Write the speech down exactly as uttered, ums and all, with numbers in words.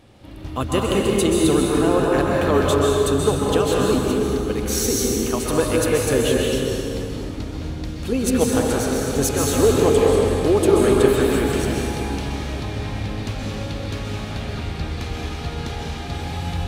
Our dedicated teams are empowered and encouraged to not just meet, but exceed customer expectations. Please contact us to discuss your project or to arrange a factory visit.